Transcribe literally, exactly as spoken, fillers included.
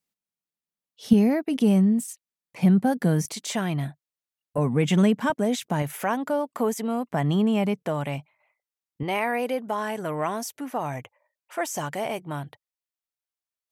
Here begins Pimpa Goes to China, originally published by Franco Cosimo Panini Editore, narrated by Laurence Bouvard for Saga Egmont.